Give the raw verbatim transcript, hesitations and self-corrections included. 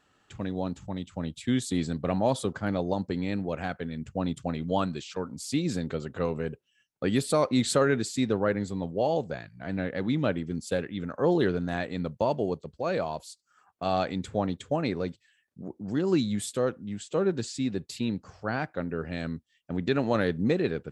twenty-one twenty twenty-two season, but I'm also kind of lumping in what happened in twenty twenty-one, the shortened season because of COVID. Like you saw, you started to see the writings on the wall then. And I, we might even said it even earlier than that in the bubble with the playoffs uh, in twenty twenty. Like really, you start you started to see the team crack under him, and we didn't want to admit it at the